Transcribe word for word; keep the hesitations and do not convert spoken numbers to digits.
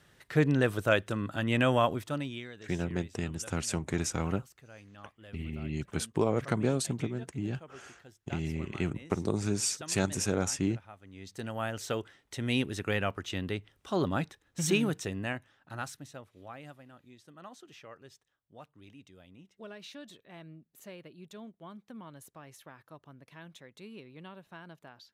Finalmente en esta versión que eres ahora, y pues pudo haber cambiado simplemente y ya. Y, y, pero entonces, si antes era así, see what's in there and ask myself, why have I not used them? And also to shortlist, what really do I need? Well, I should um, say that you don't want them on a spice rack up on the counter, do you? You're not a fan of that.